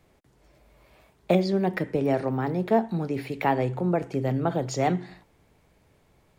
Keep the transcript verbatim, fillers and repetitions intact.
És una capella romànica modificada i convertida en magatzem,